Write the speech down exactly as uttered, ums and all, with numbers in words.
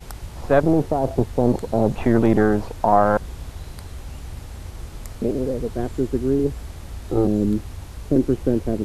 seventy-five percent of cheerleaders are they have a bachelor's degree. Um, ten percent have a